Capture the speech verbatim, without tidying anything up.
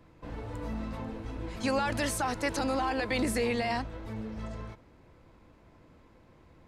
Yıllardır sahte tanılarla beni zehirleyen,